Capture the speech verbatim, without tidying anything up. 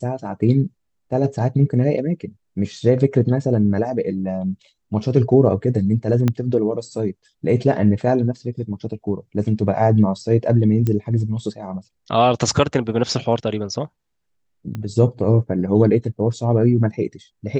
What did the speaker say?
ساعه ساعتين ثلاث ساعات ممكن الاقي اماكن. مش زي فكره مثلا ملاعب ال- ماتشات الكوره او كده، ان انت لازم تفضل ورا السايت. لقيت لا، ان فعلا نفس فكره ماتشات الكوره لازم تبقى قاعد مع السايت قبل ما ينزل الحجز بنص ساعه مثلا. اه تذكرتني بنفس الحوار تقريبا، صح؟ بالظبط اه. فاللي هو لقيت الحوار صعب قوي وما لحقتش.